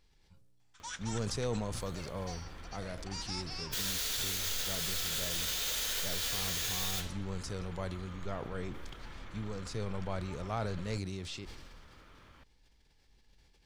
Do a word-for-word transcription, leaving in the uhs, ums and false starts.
You wouldn't tell motherfuckers, oh, I got three kids, but these two got different daddies. That was frowned upon. You wouldn't tell nobody when you got raped. You wouldn't tell nobody a lot of negative shit.